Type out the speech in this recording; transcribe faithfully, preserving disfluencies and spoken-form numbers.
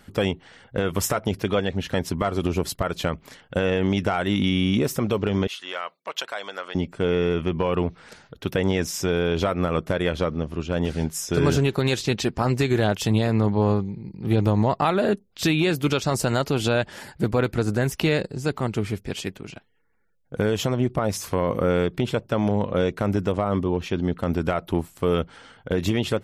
Tutaj w ostatnich tygodniach mieszkańcy bardzo dużo wsparcia mi dali i jestem dobrej myśli, a poczekajmy na wynik wyboru. Tutaj nie jest żadna loteria, żadne wróżenie, więc... To może niekoniecznie, czy pan wygra, czy nie, no bo wiadomo, ale czy jest duża szansa na to, że wybory prezydenckie zakończą się w pierwszej turze? Szanowni Państwo, pięć lat temu kandydowałem, było siedmiu kandydatów. Dziewięć lat